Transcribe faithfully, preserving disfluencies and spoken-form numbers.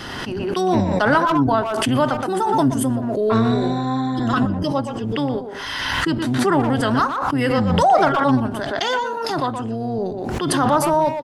또 날라가는 거야. 길 가다 풍선껌 주워 먹고 아~ 안 웃겨가지고 또 그게 부풀어 오르잖아? 그 얘가 또 날라가는 거야. 에용 해가지고 또 잡아서